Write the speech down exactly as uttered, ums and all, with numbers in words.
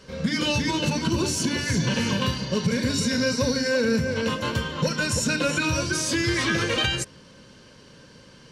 Bilo pokusi, prezime moje, one se ne nosi.